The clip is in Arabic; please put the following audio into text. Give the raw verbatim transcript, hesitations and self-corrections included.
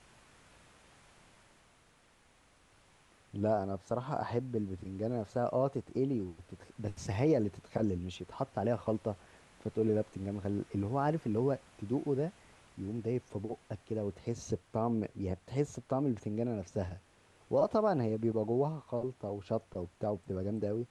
لا انا بصراحه احب البتنجانه نفسها اه تتقلي وتتخ... بس هي اللي تتخلل، مش يتحط عليها خلطه فتقول لي ده بتنجان مخلل. اللي هو عارف اللي هو تدوقه ده يقوم دايب في بقك كده وتحس بطعم، يعني بتحس بطعم البتنجانه نفسها. واه طبعا هي بيبقى جواها خلطه وشطه وبتاع وبتبقى جامده قوي.